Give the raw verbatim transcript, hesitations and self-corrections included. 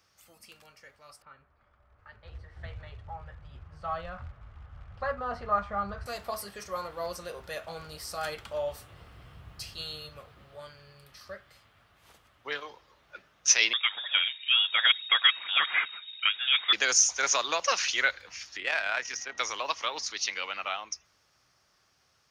fourteen one trick last time. And eight of Fate Mate on the Xayah. Played Mercy last round. Looks like possibly pushed around the rolls a little bit on the side of Team one trick. Will Tiny. There's there's a lot of hero. Yeah, I just said there's a lot of role switching going around.